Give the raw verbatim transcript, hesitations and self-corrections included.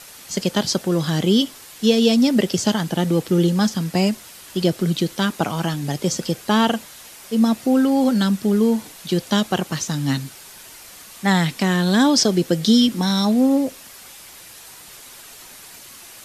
sekitar sepuluh hari, biayanya berkisar antara dua puluh lima sampai tiga puluh juta per orang, berarti sekitar lima puluh sampai enam puluh juta per pasangan. Nah, kalau Sobi Pegi mau